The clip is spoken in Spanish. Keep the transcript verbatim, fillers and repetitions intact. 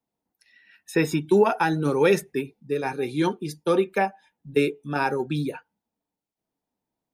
Se sitúa al noroeste de la región histórica de Moravia.